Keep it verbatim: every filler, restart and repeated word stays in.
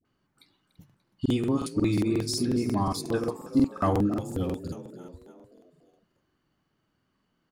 He was previously Master of the Crown of York.